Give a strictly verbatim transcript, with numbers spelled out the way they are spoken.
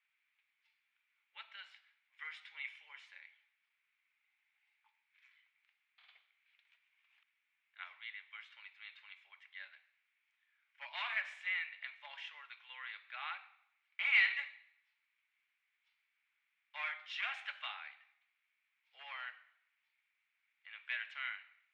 What does verse twenty-four say? I'll read it, verse twenty-three and twenty-four together. For all have sinned and fall short of the glory of God, and are justified, or in a better term,